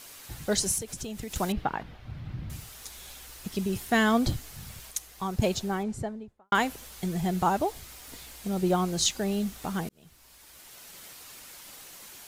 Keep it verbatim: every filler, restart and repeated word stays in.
verses sixteen through twenty-five. It can be found on page nine seventy-five in the Hymn Bible, and it'll be on the screen behind me.